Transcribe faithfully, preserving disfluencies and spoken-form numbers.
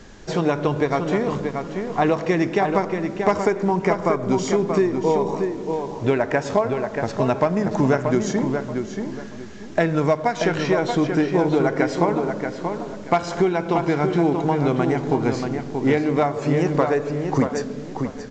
de la température, alors qu'elle est, capa qu'elle est parfaitement capable de sauter hors de la casserole, parce qu'on n'a pas mis le couvercle dessus, elle ne va pas chercher à sauter hors de la casserole, parce que la température augmente de manière progressive, et elle va finir par être cuite.